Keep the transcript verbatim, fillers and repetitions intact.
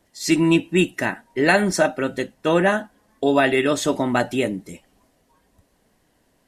Significa lanza protectora o valeroso combatiente.